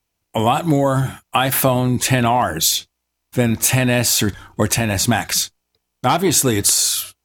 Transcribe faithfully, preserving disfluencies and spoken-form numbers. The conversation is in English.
a lot more iPhone X Rs than X S or, or X S Max. Obviously, it's